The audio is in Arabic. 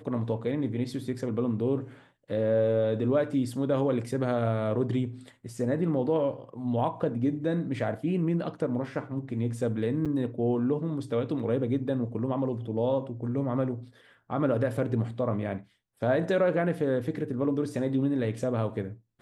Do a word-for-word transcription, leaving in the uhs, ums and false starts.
كنا متوقعين ان فينيسيوس يكسب البالون دور. آه، دلوقتي اسمه ده هو اللي كسبها رودري. السنه دي الموضوع معقد جدا، مش عارفين مين اكتر مرشح ممكن يكسب، لان كلهم مستوياتهم قريبه جدا، وكلهم عملوا بطولات، وكلهم عملوا عملوا اداء فردي محترم يعني. فانت ايه رايك يعني في فكره البالون دور السنه دي، ومين اللي هيكسبها وكده؟